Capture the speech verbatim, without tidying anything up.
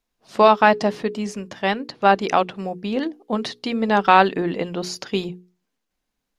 Vorreiter für diesen Trend war die Automobil- und die Mineralölindustrie.